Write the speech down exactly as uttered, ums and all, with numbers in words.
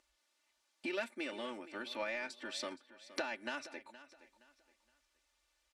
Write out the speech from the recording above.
He left me alone with her, so I asked her some diagnostic